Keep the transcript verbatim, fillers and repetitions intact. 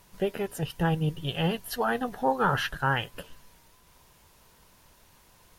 Entwickelt sich deine Diät zu einem Hungerstreik?